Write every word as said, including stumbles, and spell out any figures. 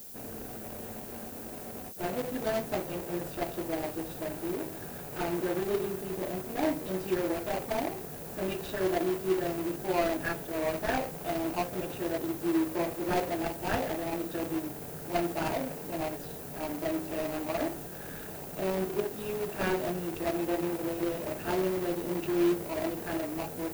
I hope you learned something from the stretches that I just showed you. Um, they're really easy to implement into your workout plan, so make sure that you do them before and after a workout, and also make sure that you do both the right and left side. I only showed you one side when I was um, demonstrating on bars. And if you have any drug related or palate related injuries or any kind of muscle